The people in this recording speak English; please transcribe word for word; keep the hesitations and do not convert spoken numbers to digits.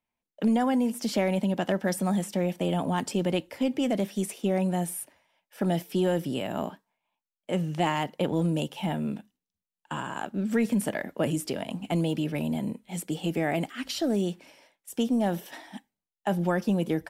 No one needs to share anything about their personal history if they don't want to, but it could be that if he's hearing this from a few of you, that it will make him uh, reconsider what he's doing and maybe rein in his behavior. And actually, speaking of of working with your